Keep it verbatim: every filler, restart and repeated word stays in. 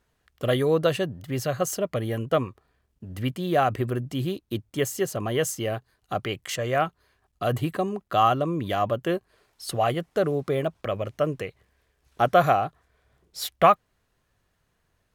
त्रयोदश-द्विसहस्रपर्यन्तं द्वितीयाभिवृद्धिः इत्यस्य समयस्य अपेक्षया अधिकं कालं यावत् स्वायत्तरूपेण प्रवर्तन्ते, अतः स्टाक्